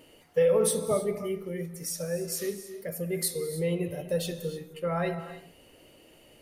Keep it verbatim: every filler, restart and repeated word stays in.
They also publicly criticized Catholics who remained attached to the Tridentine.